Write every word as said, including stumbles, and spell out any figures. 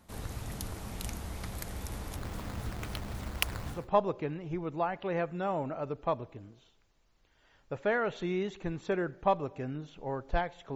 A publican, he would likely have known other publicans. The Pharisees considered publicans or tax collectors